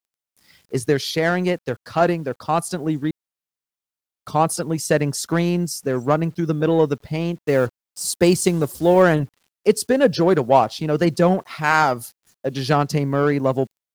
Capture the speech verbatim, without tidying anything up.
is they're sharing it, they're cutting, they're constantly re- constantly setting screens, they're running through the middle of the paint, they're spacing the floor, and it's been a joy to watch. You know, they don't have a DeJounte Murray level